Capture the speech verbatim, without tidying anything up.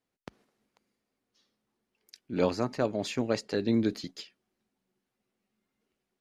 Leurs interventions restent anecdotiques.